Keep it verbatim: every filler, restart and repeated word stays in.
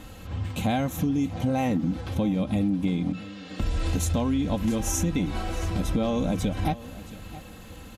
Carefully plan for your endgame, the story of your city, as well as your